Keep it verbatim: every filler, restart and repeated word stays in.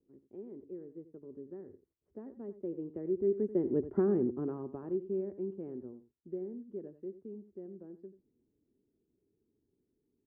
and irresistible dessert. Start by saving thirty-three percent with Prime on all body care and candles. Then get a fifteen stem bunch of